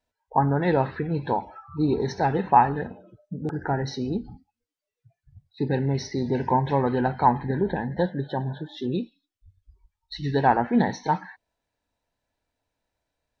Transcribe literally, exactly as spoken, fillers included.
Quando Nero ha finito di estrarre il file, devo cliccare sì, sui permessi del controllo dell'account dell'utente, clicchiamo su sì, si chiuderà la finestra